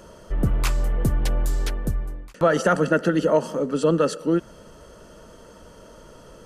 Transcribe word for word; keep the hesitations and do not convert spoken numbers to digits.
Aber ich darf euch natürlich auch besonders grüßen.